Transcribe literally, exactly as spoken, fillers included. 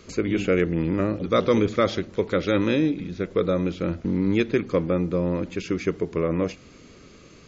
Sergiusza Rябinina. Dwa tomy flaszek pokażemy i zakładamy, że nie tylko będą cieszyły się popularnością.